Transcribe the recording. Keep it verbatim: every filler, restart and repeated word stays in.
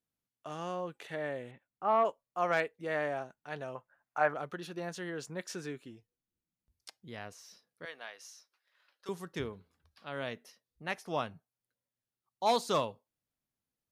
Okay. Oh, alright. Yeah, yeah, yeah, I know. I'm I'm pretty sure the answer here is Nick Suzuki. Yes. Very nice. Two for two. All right. Next one. Also,